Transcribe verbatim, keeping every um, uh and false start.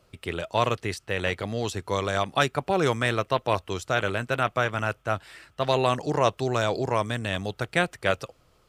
kaikille artisteille eikä muusikoille, ja aika paljon meillä tapahtuu sitä edelleen tänä päivänä, että tavallaan ura tulee ja ura menee, mutta Kätkät